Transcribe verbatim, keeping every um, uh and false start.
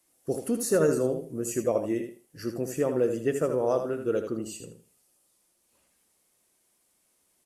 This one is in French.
Pour toutes ces raisons, monsieur Barbier, je confirme l'avis défavorable de la commission.